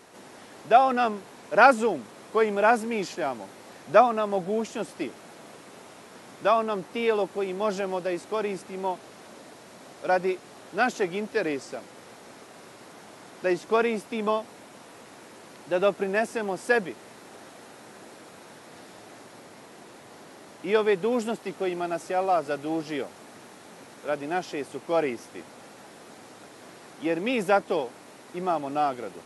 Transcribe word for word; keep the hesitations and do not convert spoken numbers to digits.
dao nam razum kojim razmišljamo, dao nam mogućnosti, dao nam tijelo koje možemo da iskoristimo radi našeg interesa, da iskoristimo, da doprinesemo sebi. I ove dužnosti kojima nas je Allah zadužio, radi naše su koristi. Jer mi zato imamo nagradu.